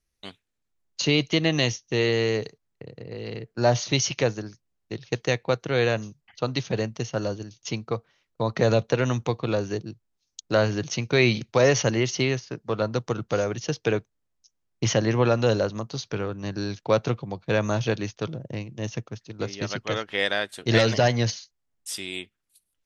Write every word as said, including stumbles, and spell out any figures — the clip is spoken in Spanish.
Mm. Sí, tienen este, eh, las físicas del, del G T A cuatro eran, son diferentes a las del cinco, como que adaptaron un poco las del, las del cinco y puedes salir, sigues volando por el parabrisas, pero, y salir volando de las motos, pero en el cuatro como que era más realista la- en esa cuestión, Y las yo recuerdo físicas que era, chu- y los en, daños. sí,